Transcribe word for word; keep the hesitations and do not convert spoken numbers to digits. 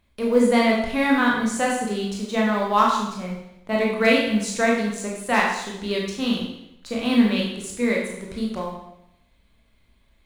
It was then a paramount necessity to General Washington that a great and striking success should be obtained to animate the spirits of the people.